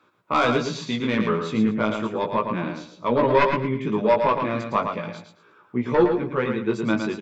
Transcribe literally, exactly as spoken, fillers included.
Hi, this is Stephen Ambrose, Senior Pastor of Wapak Nez. I want to welcome you to the Wapak Nez podcast. We hope and pray that this message